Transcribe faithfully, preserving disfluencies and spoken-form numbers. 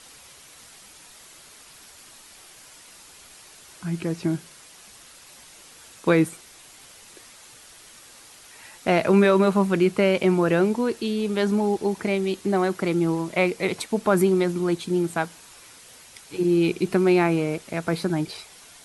Ai, que ótimo. Pois. É, o meu, meu favorito é, é morango e mesmo o creme. Não é o creme, o- é, é tipo o pozinho mesmo do leitinho, sabe? E, e também, ai, é, é apaixonante.